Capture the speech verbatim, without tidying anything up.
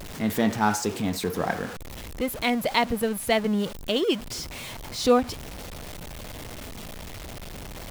and fantastic cancer thriver. This ends episode seventy-eight. Short